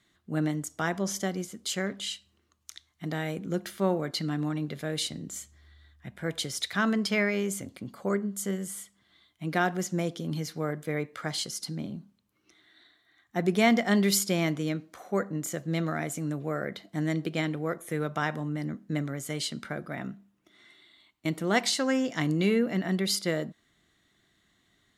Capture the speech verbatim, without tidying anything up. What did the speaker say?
women's Bible studies at church, and I looked forward to my morning devotions. I purchased commentaries and concordances, and God was making His Word very precious to me. I began to understand the importance of memorizing the Word, and then began to work through a Bible mem- memorization program. Intellectually, I knew and understood